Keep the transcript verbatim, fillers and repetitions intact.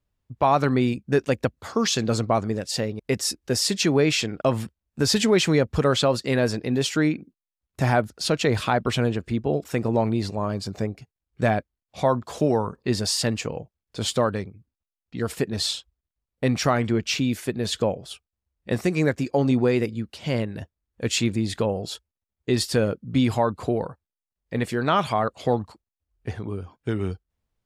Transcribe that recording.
bother me that like the person doesn't bother me that's saying it. It's the situation of the situation we have put ourselves in as an industry to have such a high percentage of people think along these lines and think that hardcore is essential to starting your fitness and trying to achieve fitness goals, and thinking that the only way that you can achieve these goals is to be hardcore. And if you're not hard, hard